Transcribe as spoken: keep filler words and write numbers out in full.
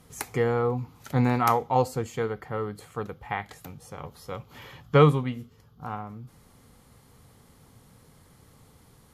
Let's go. And then I'll also show the codes for the packs themselves. So those will be um,